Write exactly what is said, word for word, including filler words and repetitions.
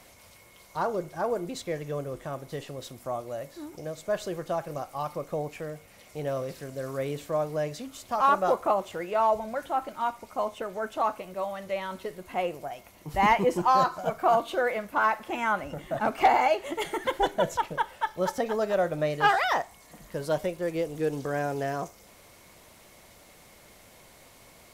I would I wouldn't be scared to go into a competition with some frog legs. Mm-hmm. You know, especially if we're talking about aquaculture. You know, if they're raised frog legs, you're just talking aquaculture, about aquaculture, y'all. When we're talking aquaculture, we're talking going down to the Pay Lake. That is aquaculture in Pike County. Okay. That's good. Let's take a look at our tomatoes. All right. Because I think they're getting good and brown now.